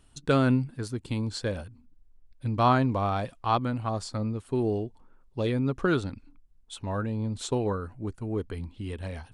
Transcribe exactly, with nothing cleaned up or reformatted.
was done as the king said, and by and by Aben Hassan the fool lay in the prison, smarting and sore with the whipping he had had.